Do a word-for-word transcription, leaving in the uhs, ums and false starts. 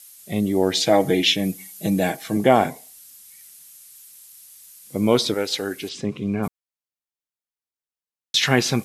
and your salvation and that from God. But most of us are just thinking, no. Let's try something